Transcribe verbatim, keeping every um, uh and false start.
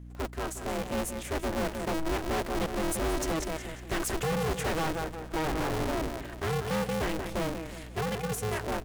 Podcast Day is Trevor Wood from Network Commitments Limited. Thanks for joining me, Trevor. I am thank you. Now when it comes to network